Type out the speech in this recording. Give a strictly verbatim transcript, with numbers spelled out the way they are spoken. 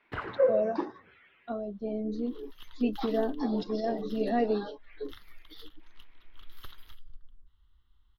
zitwara abagenzi zigira inzira zihariye